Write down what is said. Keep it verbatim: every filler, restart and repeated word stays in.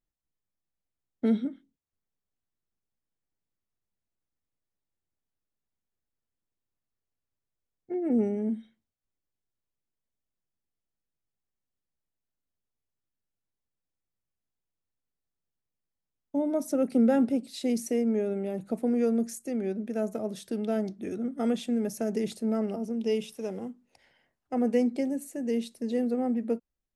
Hı hı. Hımm. Olmazsa bakayım, ben pek şey sevmiyorum, yani kafamı yormak istemiyorum. Biraz da alıştığımdan gidiyorum. Ama şimdi mesela değiştirmem lazım. Değiştiremem. Ama denk gelirse değiştireceğim zaman bir bak.